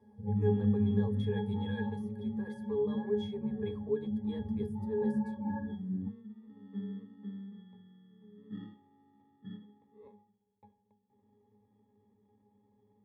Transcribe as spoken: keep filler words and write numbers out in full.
Как напоминал вчера генеральный секретарь, с полномочиями приходит и ответственность.